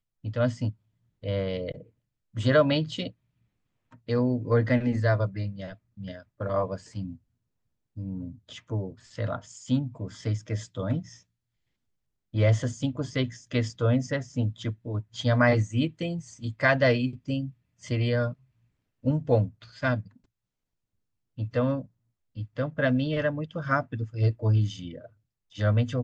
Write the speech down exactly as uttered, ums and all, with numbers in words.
Então, assim, é, geralmente eu organizava bem minha, minha prova, assim, em, tipo, sei lá, cinco, seis questões. E essas cinco, seis questões, é assim, tipo, tinha mais itens e cada item seria um ponto, sabe? Então, então para mim era muito rápido re- corrigir. Geralmente eu